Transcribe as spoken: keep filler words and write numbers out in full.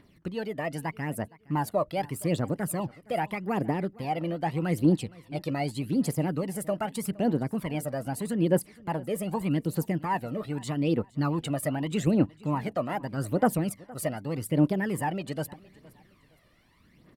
Prioridades da casa. Mas qualquer que seja a votação, terá que aguardar o término da Rio mais vinte. É que mais de vinte senadores estão participando da Conferência das Nações Unidas para o Desenvolvimento Sustentável no Rio de Janeiro. Na última semana de junho, com a retomada das votações, os senadores terão que analisar medidas...